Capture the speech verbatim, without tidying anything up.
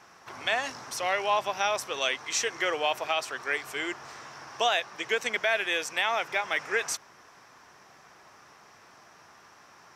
Meh, sorry Waffle House, but like, you shouldn't go to Waffle House for great food. But the good thing about it is now I've got my grits